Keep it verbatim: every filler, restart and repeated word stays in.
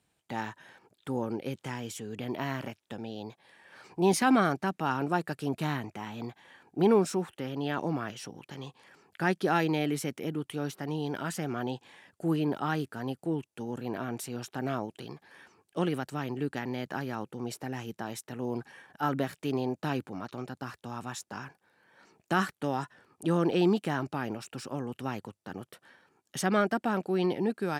riittää tuon etäisyyden äärettömiin, niin samaan tapaan vaikkakin kääntäen minun suhteeni ja omaisuuteni, kaikki aineelliset edut, joista niin asemani kuin aikani kulttuurin ansiosta nautin, olivat vain lykänneet ajautumista lähitaisteluun Albertinin taipumatonta tahtoa vastaan. Tahtoa, johon ei mikään painostus ollut vaikuttanut, samaan tapaan kuin nykyajan